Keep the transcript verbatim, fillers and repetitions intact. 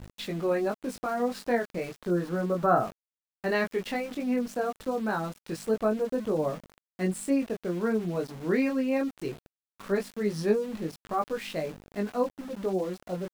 going up the spiral staircase to his room above, and after changing himself to a mouse to slip under the door and see that the room was really empty, Chris resumed his proper shape and opened the doors of the